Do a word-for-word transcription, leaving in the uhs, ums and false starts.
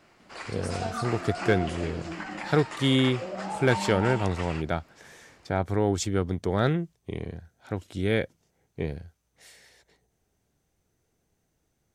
예, 선곡했던 예, 하루키 컬렉션을 방송합니다. 자, 앞으로 오십여 분 동안 예, 하루키의 예,